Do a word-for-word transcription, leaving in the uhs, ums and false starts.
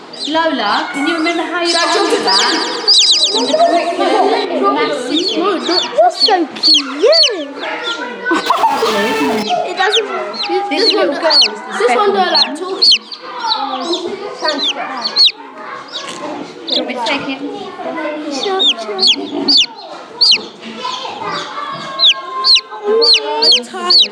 Lola, can you remember how you got into that? In the curriculum in maths city? You're so cute. It doesn't. This one, girls, this one don't like talking. Sounds great. Do you want me to take it? Sure, sure. I'm tired.